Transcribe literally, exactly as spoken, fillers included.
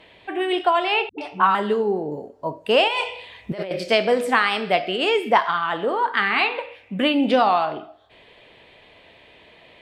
What we will call it? Aloo. Okay. The vegetables rhyme, that is the aloo and brinjal.